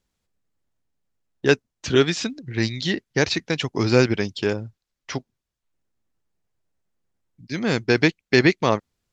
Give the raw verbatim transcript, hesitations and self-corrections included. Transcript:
Ya Travis'in rengi gerçekten çok özel bir renk ya. Çok, değil mi? Bebek bebek mavi.